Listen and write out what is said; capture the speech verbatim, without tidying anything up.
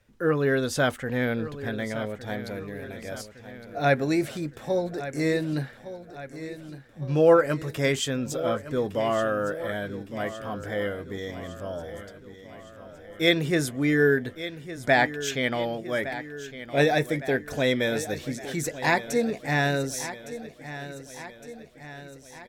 earlier this afternoon, earlier depending this on what time zone you're in, I guess. I believe he pulled in more implications of Bill Barr and Mike Pompeo being involved. In his weird in his back weird, channel, like back channel, I, I think their claim is that he's he's acting as